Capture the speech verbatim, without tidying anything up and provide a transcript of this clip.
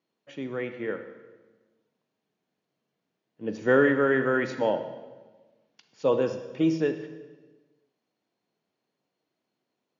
actually right here. And it's very, very, very small. So this piece of